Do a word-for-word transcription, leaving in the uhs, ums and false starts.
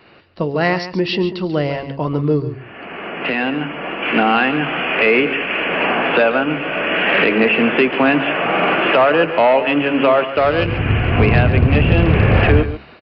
The last mission to land on the moon. ten, nine, eight, seven, ignition sequence started. All engines are started. We have ignition. Two.